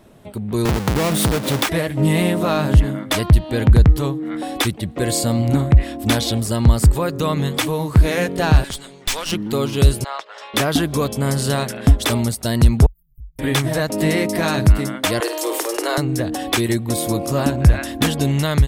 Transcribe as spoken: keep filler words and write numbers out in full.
Был вдох, что теперь не важно. Я теперь готов, ты теперь со мной. В нашем за Москвой доме двухэтажном. Боже, кто же знал, даже год назад, что мы станем бо... Привет, ты как ты? Я твой фанат, да, берегу свой клад, да. Между нами